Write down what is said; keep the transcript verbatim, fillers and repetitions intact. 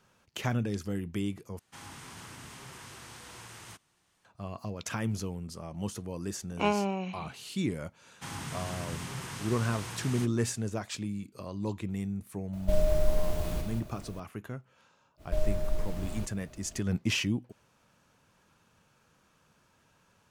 Canada is very big. Of uh, our time zones, uh, most of our listeners mm. are here. Uh, we don't have too many listeners actually uh, logging in from uh, many parts of Africa. I think probably internet is still an issue.